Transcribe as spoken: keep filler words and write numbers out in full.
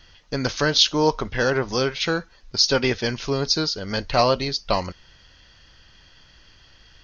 In the French school of comparative literature, the study of influences and mentalities dominates.